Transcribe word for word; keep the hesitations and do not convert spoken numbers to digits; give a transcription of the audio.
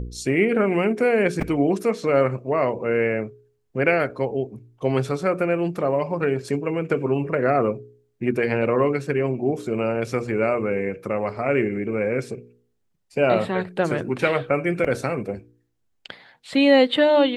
Sí, realmente, si tú gustas, wow, mira, co- comenzaste a tener un trabajo re- simplemente por un regalo y te generó lo que sería un gusto y una necesidad de trabajar y vivir de eso. O sea, se Exactamente. escucha bastante interesante. Sí, de hecho,